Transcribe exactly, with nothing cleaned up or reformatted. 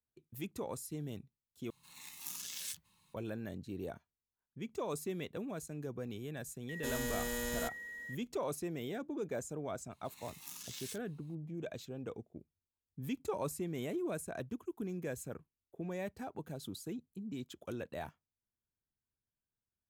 Victor Osimhen ke ƙwallon Najeriya. Victor Osimhen ɗan wasan gaba ne yana sanye da lamba tara. Victor Osimhen ya buga gasar wasan AFCON a shekarar dubu biyu da ashirin da uku. Victor Osimhen ya yi wasa a duk rukunin gasar kuma ya taɓuka sosai inda ya ci ƙwallo ɗaya.